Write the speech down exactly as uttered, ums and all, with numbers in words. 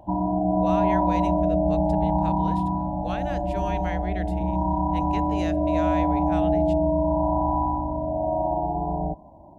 While you're waiting for the book to be published, why not join my reader team and get the F B I reality check?